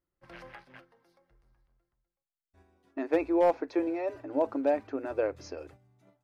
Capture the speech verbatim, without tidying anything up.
And thank you all for tuning in, and welcome back to another episode.